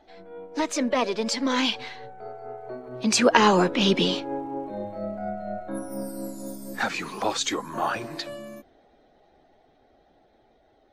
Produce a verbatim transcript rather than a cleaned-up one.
Let's embed it into my... into our baby. Have you lost your mind?